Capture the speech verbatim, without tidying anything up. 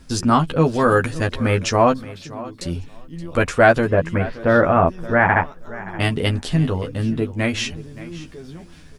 is not a word that may draw jealousy, but rather that may stir up wrath and enkindle indignation.